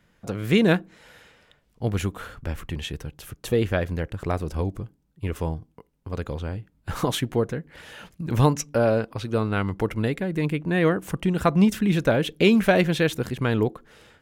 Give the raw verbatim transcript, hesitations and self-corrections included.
Te winnen op bezoek bij Fortuna Sittard voor twee vijfendertig. Laten we het hopen. In ieder geval wat ik al zei als supporter. Want uh, als ik dan naar mijn portemonnee kijk, denk ik... nee hoor, Fortuna gaat niet verliezen thuis. één vijfenzestig is mijn lok.